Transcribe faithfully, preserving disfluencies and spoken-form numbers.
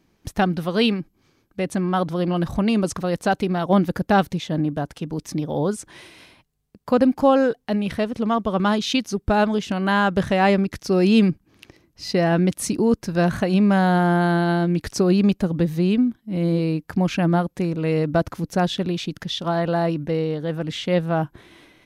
סתם דברים, בעצם אמר דברים לא נכונים, אז כבר יצאתי מהארון וכתבתי שאני בת קיבוץ ניר עוז. קודם כל, אני חייבת לומר ברמה האישית, זו פעם ראשונה בחיי המקצועיים, שהמציאות והחיים המקצועיים מתערבבים. כמו שאמרתי לבת קבוצה שלי שהתקשרה אליי ברבע לשבע,